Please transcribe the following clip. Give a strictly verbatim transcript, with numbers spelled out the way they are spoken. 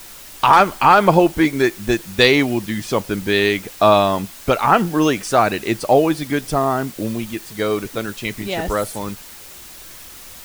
I'm I'm hoping that, that they will do something big, um, but I'm really excited. It's always a good time when we get to go to Thunder Championship yes. Wrestling.